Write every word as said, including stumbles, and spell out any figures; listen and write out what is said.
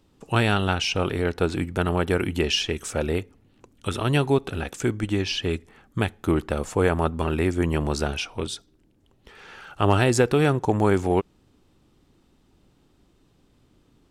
Ajánlással élt az ügyben a magyar ügyészség felé, az anyagot a legfőbb ügyészség megküldte a folyamatban lévő nyomozáshoz. Ám a helyzet olyan komoly volt,